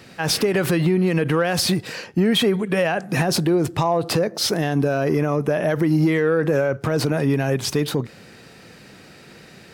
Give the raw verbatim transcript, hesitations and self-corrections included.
A State of the Union address usually that has to do with politics, and uh, you know that every year the President of the United States will